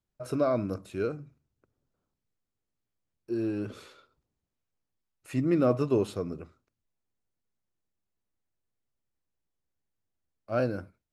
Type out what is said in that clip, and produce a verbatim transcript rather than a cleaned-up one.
hayatını anlatıyor. Ee, filmin adı da o sanırım. Aynen.